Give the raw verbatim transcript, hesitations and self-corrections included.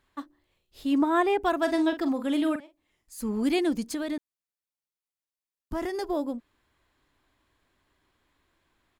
ഹിമാലയ പർവ്വതങ്ങൾക്ക് മുകളിലൂടെ സൂര്യൻ ഉദിച്ചു വരുന്നു. പറന്നു പോകും.